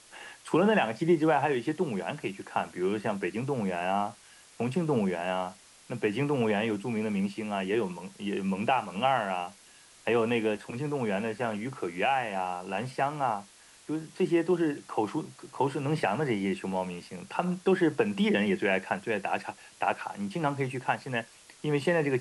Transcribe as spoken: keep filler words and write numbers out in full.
除了那两个基地之外，还有一些动物园可以去看，比如像北京动物园啊、重庆动物园啊。那北京动物园有著名的明星啊，也有萌也萌大萌二啊，还有那个重庆动物园的像于可于爱呀、兰香啊，就是这些都是口述口述能详的这些熊猫明星，他们都是本地人也最爱看、最爱打卡打卡。你经常可以去看。现在因为现在这个